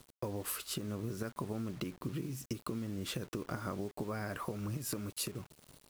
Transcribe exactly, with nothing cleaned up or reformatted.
Obufuki nibuza kuba omu digurizi ikumi n'ishatu ahabw'okuba hariho omweyangye mukiro.